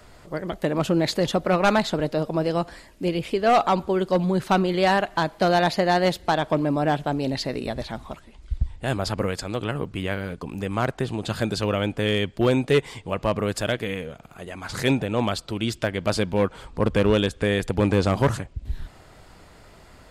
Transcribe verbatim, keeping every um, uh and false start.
Bueno, tenemos un extenso programa y, sobre todo, como digo, dirigido a un público muy familiar, a todas las edades, para conmemorar también ese día de San Jorge. Y además, aprovechando, claro, pilla de martes, mucha gente seguramente puente, igual puede aprovechar a que haya más gente, ¿no? Más turista que pase por, por Teruel este, este puente de San Jorge.